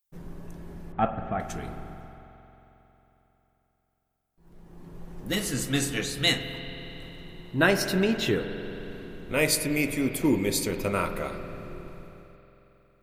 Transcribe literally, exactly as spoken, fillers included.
At the factory. This is Mister Smith. Nice to meet you. Nice to meet you too, Mister Tanaka.